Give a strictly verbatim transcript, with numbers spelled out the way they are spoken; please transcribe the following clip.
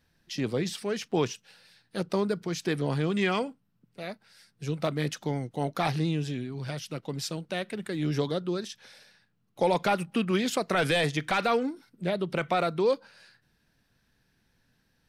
Isso foi exposto. Então, depois teve uma reunião, né, juntamente com, com o Carlinhos e o resto da comissão técnica e os jogadores, colocado tudo isso através de cada um, né, do preparador,